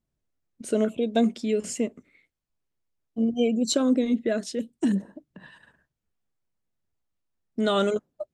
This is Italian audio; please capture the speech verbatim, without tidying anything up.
Sono fredda anch'io, sì. Quindi diciamo che mi piace. No, non lo so.